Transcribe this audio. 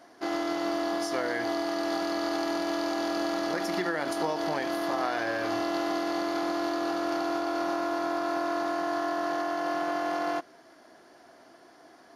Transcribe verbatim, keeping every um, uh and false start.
So I like to keep it around twelve point five.